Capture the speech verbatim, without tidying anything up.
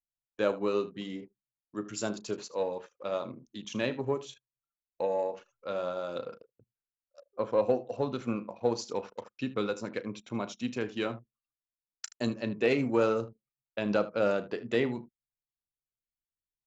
there will be representatives of um, each neighborhood, of uh, of a whole, whole different host of, of people. Let's not get into too much detail here. And and they will end up, uh, they, they will,